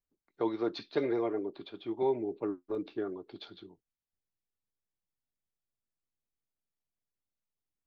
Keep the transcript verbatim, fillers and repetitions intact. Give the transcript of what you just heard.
여기서 직장 생활한 것도 쳐주고, 뭐, 볼런티어한 것도 쳐주고.